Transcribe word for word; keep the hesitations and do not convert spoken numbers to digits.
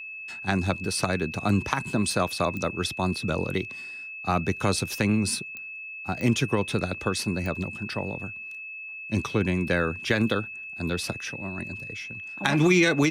and have decided to unpack themselves of that responsibility uh, because of things uh, integral to that person they have no control over, including their gender and their sexual orientation. Oh, and we uh, we